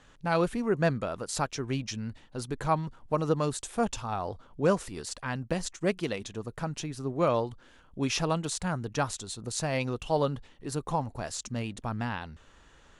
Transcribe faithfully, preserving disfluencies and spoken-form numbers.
Now, if we remember that such a region has become one of the most fertile, wealthiest, and best regulated of the countries of the world, we shall understand the justice of the saying that Holland is a conquest made by man.